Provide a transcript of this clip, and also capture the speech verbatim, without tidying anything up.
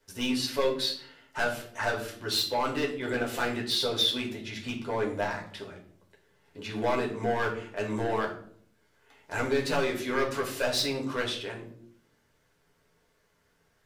These folks have, have responded. You're going to find it so sweet that you keep going back to it. And you want it more and more. And I'm going to tell you, if you're a professing Christian,